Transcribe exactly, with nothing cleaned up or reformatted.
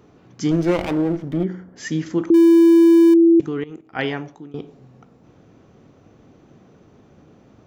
ginger onions beef, seafood goreng, ayam kunyit.